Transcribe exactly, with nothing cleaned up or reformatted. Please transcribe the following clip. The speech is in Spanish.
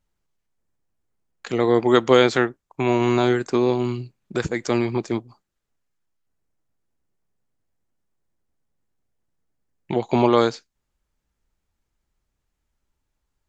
Que loco, porque puede ser como una virtud o un defecto al mismo tiempo. ¿Vos cómo lo ves?